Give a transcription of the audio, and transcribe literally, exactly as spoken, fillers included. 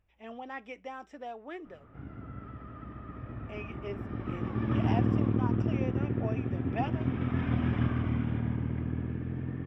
And when I get down to that window, and it's, it, your attitude not cleared up, or even better,